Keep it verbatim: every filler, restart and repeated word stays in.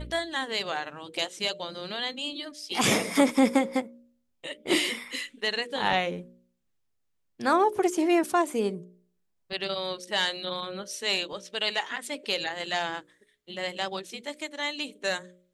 cuentan las de barro que hacía cuando uno era niño, sí. De resto no. Ay. No, pero sí es bien fácil. Pero, o sea, no, no sé. Vos, pero la, haces que las de la, la de las bolsitas que traen listas.